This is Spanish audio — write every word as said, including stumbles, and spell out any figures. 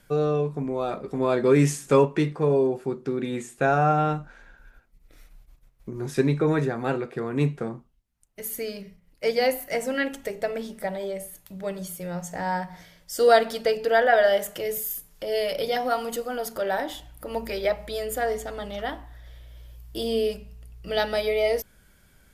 todo como, a- como algo distópico, futurista, no sé ni cómo llamarlo, qué bonito. Sí, ella es, es una arquitecta mexicana y es buenísima. O sea, su arquitectura la verdad es que es... eh, ella juega mucho con los collages, como que ella piensa de esa manera y la mayoría de